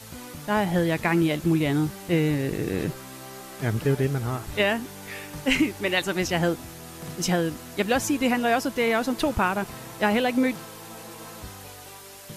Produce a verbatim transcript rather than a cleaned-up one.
Der havde jeg gang i alt muligt andet. Øh... Jamen, det er jo det, man har. Ja, men altså, hvis jeg havde... Hvis jeg havde... Jeg vil også sige, det handler jo også, det er også om to parter. Jeg har heller ikke mødt